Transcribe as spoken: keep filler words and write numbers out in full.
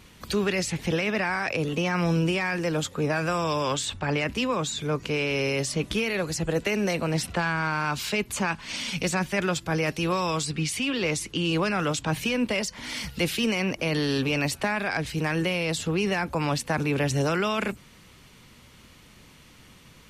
octubre se celebra el Día Mundial de los Cuidados Paliativos. Lo que se quiere, lo que se pretende con esta fecha es hacer los paliativos visibles y, bueno, los pacientes definen el bienestar al final de su vida como estar libres de dolor,